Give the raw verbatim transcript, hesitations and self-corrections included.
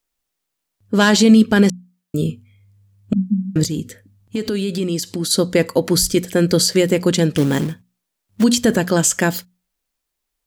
Vážený pane s***ni, musím zemřít. Je to jediný způsob, jak opustit tento svět jako gentleman. Buďte tak laskav